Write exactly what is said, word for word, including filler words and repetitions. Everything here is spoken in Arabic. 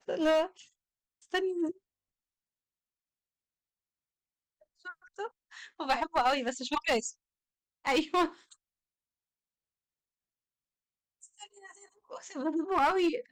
لا، استني. شفته وبحبه قوي بس مش فاكرة اسمه. ايوه. استني، بحبه قوي.